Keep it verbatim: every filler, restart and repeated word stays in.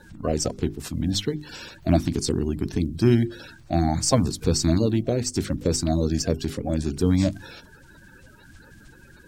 raise up people for ministry, and I think it's a really good thing to do. Uh, some of it's personality based. Different personalities have different ways of doing it.